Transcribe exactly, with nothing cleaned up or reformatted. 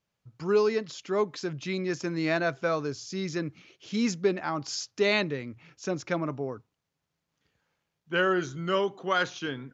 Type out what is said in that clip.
brilliant strokes of genius in the N F L this season. He's been outstanding since coming aboard. There is no question